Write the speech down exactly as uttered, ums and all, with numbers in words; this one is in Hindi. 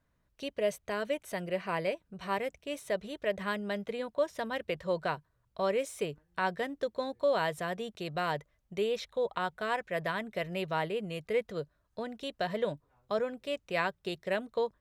कि प्रस्तावित संग्रहालय भारत के सभी प्रधानमंत्रियों को समर्पित होगा और इससे आगंतुकों को आजादी के बाद देश को आकार प्रदान करने वाले नेतृत्व, उनकी पहलों और उनके त्याग के क्रम को